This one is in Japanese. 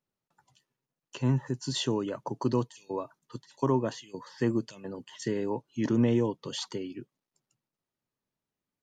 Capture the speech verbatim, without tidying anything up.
建設省や国土庁は土地ころがしを防ぐための規制を緩めようとしている。